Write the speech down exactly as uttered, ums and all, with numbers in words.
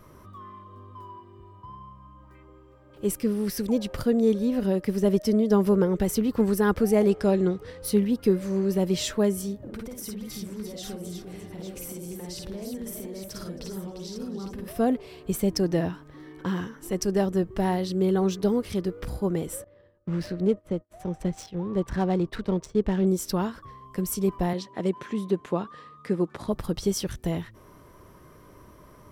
Est-ce que vous vous souvenez du premier livre que vous avez tenu dans vos mains? Pas celui qu'on vous a imposé à l'école, non. Celui que vous avez choisi. Peut-être celui qui vous a choisi, avec ses images pleines, ses lettres bien rangées ou un peu folles, et cette odeur. Ah, cette odeur de page, mélange d'encre et de promesses. Vous vous souvenez de cette sensation d'être avalé tout entier par une histoire, comme si les pages avaient plus de poids que vos propres pieds sur terre.